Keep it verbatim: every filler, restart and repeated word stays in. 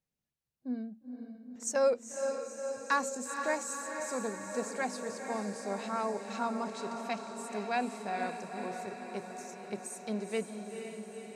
Mm. So, as the stress, sort of the stress response, or how, how much it affects the welfare of the horse, it, it's, it's individual.